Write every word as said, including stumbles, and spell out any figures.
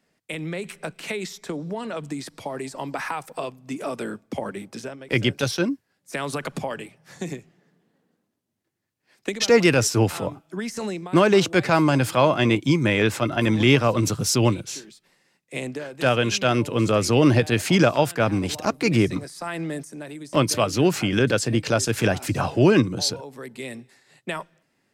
and make a case to one of these parties on behalf of the other party. Does that make Ergibt das Sinn? Sounds like a party. Stell dir das so vor. Neulich bekam meine Frau eine E-Mail von einem Lehrer unseres Sohnes. Darin stand, unser Sohn hätte viele Aufgaben nicht abgegeben. Und zwar so viele, dass er die Klasse vielleicht wiederholen müsse.